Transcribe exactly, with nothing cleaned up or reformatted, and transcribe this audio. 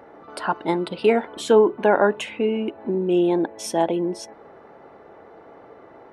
tap into here. So there are two main settings